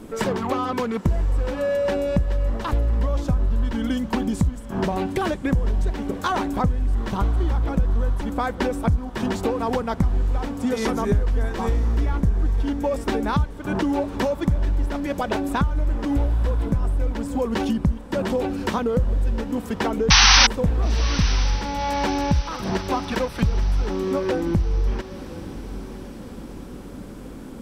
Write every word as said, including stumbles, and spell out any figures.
So we want money. Bro, shot, give me the link with the Swiss bank. Collect the money, check it out. Alright, parents. Thank me, I collect rent. The five days at New Kingston. I wanna come to plantation. I'm we keep bustling hard for the door. Don't forget the piece of paper that's all on the door. But we not sell, we swallow, we keep it ghetto. I know everything we do for collect it. So, fuck it up for you.